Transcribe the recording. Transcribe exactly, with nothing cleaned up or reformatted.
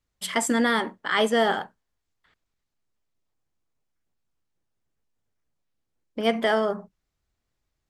مش حاسة ان انا عايزة. بجد اه.